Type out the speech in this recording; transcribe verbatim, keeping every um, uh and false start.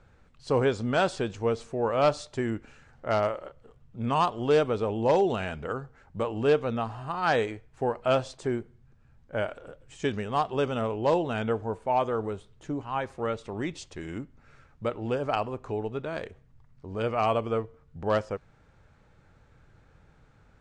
So his message was for us to uh, not live as a lowlander, but live in the high, for us to, uh, excuse me, not live in a lowlander where Father was too high for us to reach to, but live out of the cool of the day. Live out of the breath of